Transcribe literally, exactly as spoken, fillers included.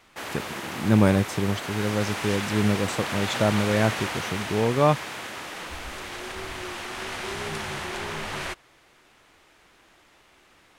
Nem olyan egyszerű most azért a vezetőedző, meg a szakmai stáb, meg a játékosok dolga.